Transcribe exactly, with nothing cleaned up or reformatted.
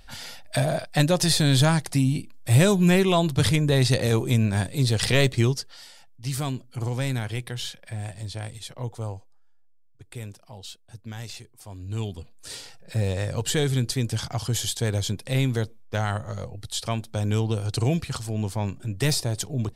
Uh, en dat is een zaak die heel Nederland begin deze eeuw in, uh, in zijn greep hield. Die van Rowena Rickers. Uh, en zij is ook wel bekend als het meisje van Nulde. Uh, op zevenentwintig augustus tweeduizend één werd daar uh, op het strand bij Nulde het rompje gevonden van een destijds onbekend